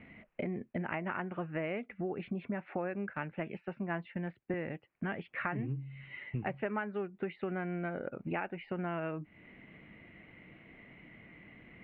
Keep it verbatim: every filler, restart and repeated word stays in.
in, in eine andere Welt, wo ich nicht mehr folgen kann. Vielleicht ist das ein ganz schönes Bild. Ne? Ich kann, mhm. als wenn man so durch so einen, ja, durch so eine